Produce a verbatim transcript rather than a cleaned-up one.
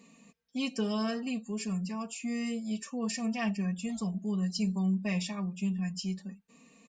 伊德利卜省郊区一处圣战者军总部的进攻被沙武军团击退。